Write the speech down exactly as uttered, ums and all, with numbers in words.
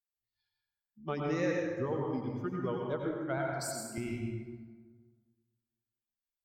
My dad drove me to pretty well every practice and game